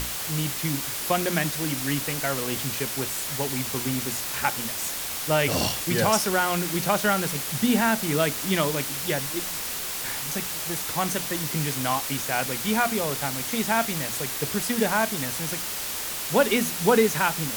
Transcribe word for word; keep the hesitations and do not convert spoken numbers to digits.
need to fundamentally rethink our relationship with what we believe is happiness. Like oh, we yes. toss around, we toss around this like be happy, like you know, like yeah, it, it's like this concept that you can just not be sad, like be happy all the time, like chase happiness, like the pursuit of happiness. And it's like, what is what is happiness?